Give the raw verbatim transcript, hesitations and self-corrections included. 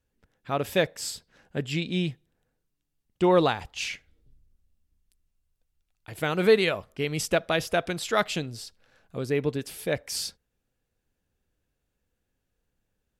How to fix a G E door latch. I found a video, gave me step-by-step instructions. I was able to fix